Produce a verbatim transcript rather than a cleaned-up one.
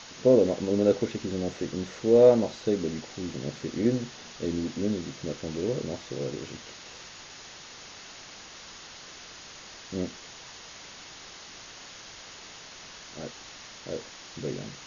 Oh, bah, Monaco, je sais qu'ils en ont fait une fois. Marseille, bah, du coup, ils en ont fait une. Et nous, une, ils disent maintenant deux. Ouais, non, c'est vrai, logique. Mm. Ouais, ouais, Bayern.